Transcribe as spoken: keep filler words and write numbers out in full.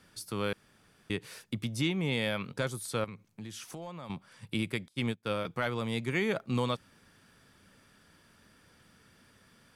Эпидемии кажутся лишь фоном и какими-то правилами игры, но на